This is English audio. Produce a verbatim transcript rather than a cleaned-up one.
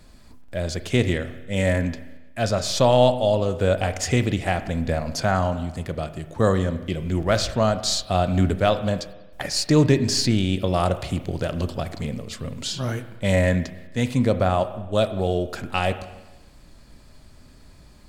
as a kid here. And as I saw all of the activity happening downtown, you think about the aquarium, you know, new restaurants, uh, new development, I still didn't see a lot of people that looked like me in those rooms. Right. And thinking about what role can I